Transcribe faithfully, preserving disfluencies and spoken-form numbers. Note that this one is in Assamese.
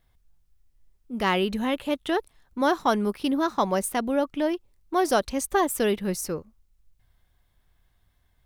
গাড়ী ধোৱাৰ ক্ষেত্ৰত মই সন্মুখীন হোৱা সমস্যাবোৰক লৈ মই যথেষ্ট আচৰিত হৈছোঁ।